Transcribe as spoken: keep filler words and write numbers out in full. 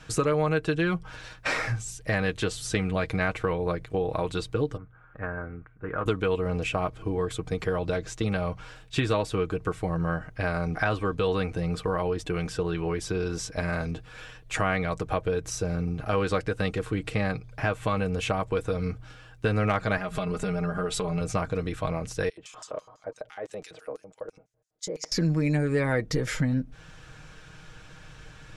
that I wanted to do. And it just seemed like natural, like, well, I'll just build them. And the other builder in the shop who works with me, Carol D'Agostino, she's also a good performer. And as we're building things, we're always doing silly voices and trying out the puppets. And I always like to think if we can't have fun in the shop with them, then they're not going to have fun with them in rehearsal, and it's not going to be fun on stage. So I, th- I think it's really important. Jason, we know there are different